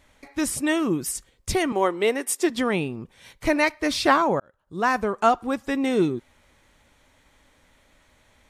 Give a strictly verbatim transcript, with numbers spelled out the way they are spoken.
the snooze, ten more minutes to dream. Connect the shower, lather up with the news.